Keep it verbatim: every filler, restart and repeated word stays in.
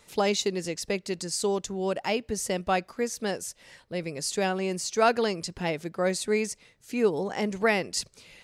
Inflation is expected to soar toward eight percent by Christmas, leaving Australians struggling to pay for groceries, fuel and rent.